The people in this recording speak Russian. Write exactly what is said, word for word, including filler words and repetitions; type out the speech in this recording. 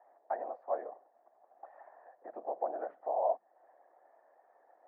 а не на свое. И тут мы поняли, что